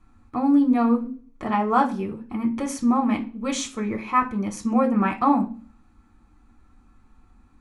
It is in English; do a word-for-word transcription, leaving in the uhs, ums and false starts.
Only know that I love you, and at this moment wish for your happiness more than my own."